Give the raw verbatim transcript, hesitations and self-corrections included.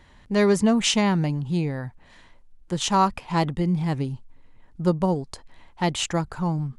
There was no shamming here. The shock had been heavy. The bolt had struck home.